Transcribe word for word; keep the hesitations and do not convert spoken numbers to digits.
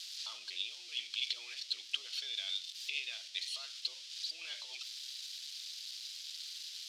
aunque el nombre implica una estructura federal, era, de facto, una con